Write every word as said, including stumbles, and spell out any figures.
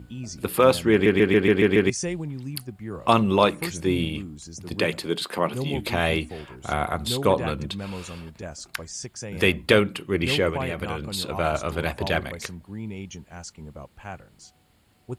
The first really, really, really, really say when you leave the bureau, unlike the the, the data that has come out of no the U K uh, and no Scotland, memos on your desk by six a m they don't really no show any evidence of, a, of an epidemic. By some green agent asking about patterns. What